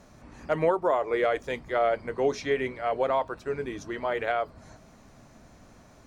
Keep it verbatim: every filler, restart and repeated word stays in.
And more broadly, I think uh, negotiating uh, what opportunities we might have